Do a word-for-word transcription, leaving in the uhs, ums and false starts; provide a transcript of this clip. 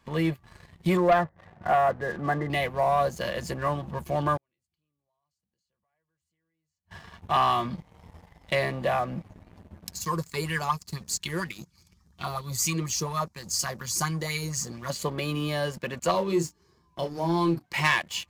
I believe he left uh, the Monday Night Raw as a, as a normal performer when his team lost at the Survivor Series, um, and um, sort of faded off to obscurity. Uh, we've seen him show up at Cyber Sundays and WrestleManias, but it's always a long patch